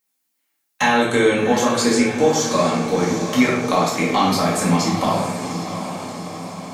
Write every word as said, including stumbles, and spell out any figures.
Älköön osaksesi koskaan koitu kirkkaasti ansaitsemasi palvelu.